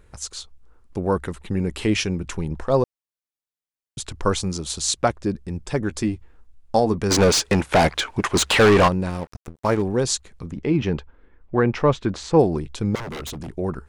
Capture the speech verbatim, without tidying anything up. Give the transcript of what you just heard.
tasks, the work of communication between prelates to persons of suspected integrity, all the business, in fact, which was carried on now at the vital risk of the agent, were entrusted solely to members of the order.